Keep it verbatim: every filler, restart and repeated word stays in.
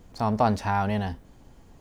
ซ้อมตอนเช้าเนี่ยนะ